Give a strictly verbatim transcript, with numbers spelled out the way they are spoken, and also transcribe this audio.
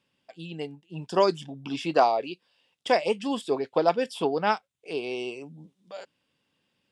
in introiti pubblicitari, cioè è giusto che quella persona, ehm, b